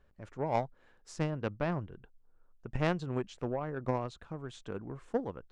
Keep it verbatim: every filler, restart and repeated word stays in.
After all, sand abounded. The pans in which the wire gauze cover stood were full of it.